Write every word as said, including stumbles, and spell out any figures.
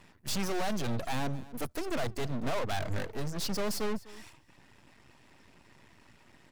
She's a legend, and the thing that I didn't know about her is that she's also